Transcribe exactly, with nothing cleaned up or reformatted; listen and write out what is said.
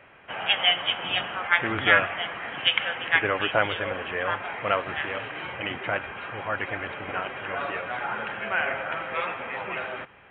And then the Emperor Michael Jackson, they showed me. I did overtime with him in the jail when I was with C O, and he tried so hard to convince me not to go see him.